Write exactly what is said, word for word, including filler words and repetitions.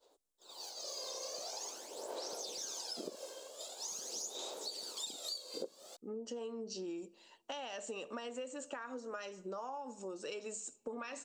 Entendi. É, assim, mas esses carros mais novos, eles, por mais